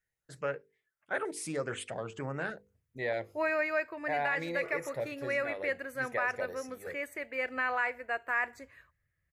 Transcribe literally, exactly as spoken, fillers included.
but I don't see other stars doing that. Yeah. Oi, oi, oi, comunidade. Uh, I mean, daqui a pouquinho eu e Pedro Zambarda vamos receber na live da tarde